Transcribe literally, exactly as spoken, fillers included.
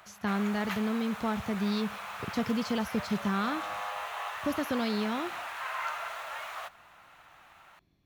standard, non mi importa di ciò che dice la società. Questa sono io.